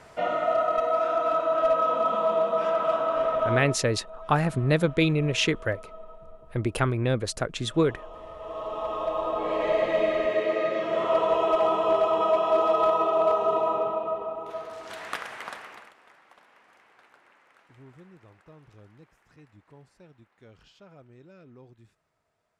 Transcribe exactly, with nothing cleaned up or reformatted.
A man says, "I have never been in a shipwreck," and becoming nervous touches wood. Vous venez d'entendre un extrait du concert du chœur Charamela lors du